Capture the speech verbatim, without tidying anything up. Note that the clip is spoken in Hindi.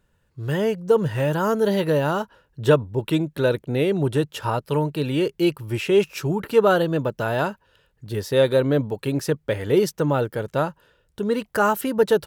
मैं एकदम हैरान रह गया जब बुकिंग क्लर्क ने मुझे छात्रों के लिए एक विशेष छूट के बारे में बताया जिसे अगर मैं बुकिंग से पहले इस्तेमाल करता तो मेरी काफी बचत